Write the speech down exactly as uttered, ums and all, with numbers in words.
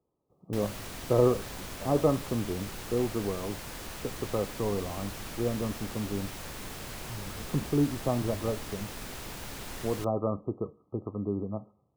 Yeah. So Ibanez comes in, builds the world, sets up her storyline. Rian Johnson comes in, completely changes that direction. What does Ibanez pick up, pick up and do with it next?